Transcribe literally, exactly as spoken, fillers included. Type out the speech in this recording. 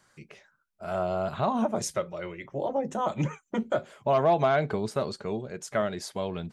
Uh, how have I spent my week? What have I done? Well, I rolled my ankle, so that was cool. It's currently swollen